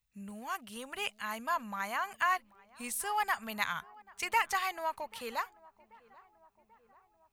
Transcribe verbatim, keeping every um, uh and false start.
ᱱᱚᱣᱟ ᱜᱮᱢ ᱨᱮ ᱟᱭᱢᱟ ᱢᱟᱭᱟᱝ ᱟᱨ ᱦᱤᱸᱥᱟᱹᱣᱟᱱᱟᱜ ᱢᱮᱱᱟᱜᱼᱟ ᱾ ᱪᱮᱫᱟᱜ ᱡᱟᱦᱟᱸᱭ ᱱᱚᱣᱟ ᱠᱚ ᱠᱷᱮᱞᱟ ?